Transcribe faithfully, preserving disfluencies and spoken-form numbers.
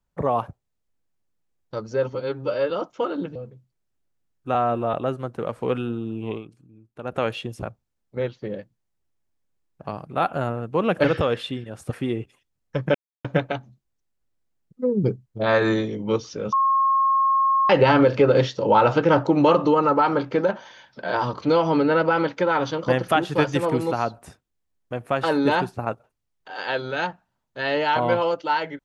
مرة واحدة. طب زي الف... يبقى الاطفال اللي في لا لا، لازم تبقى فوق ال تلاتة وعشرين سنة. ميلف يعني. اه لا، آه، بقول لك تلاتة وعشرين يا اسطى، في ايه؟ يعني بص يا اسطى، عادي اعمل كده قشطه، وعلى فكره هكون برضو وانا بعمل كده آه، هقنعهم ان انا بعمل كده علشان ما خاطر ينفعش فلوس تدي وهقسمها فلوس بالنص. لحد. ما ينفعش تدي الله. فلوس لحد. الله. آه، يا عم اه. هو اطلع اجري.